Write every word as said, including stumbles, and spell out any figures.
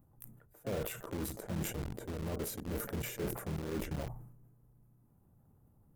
Fetch calls attention to another significant shift from the original.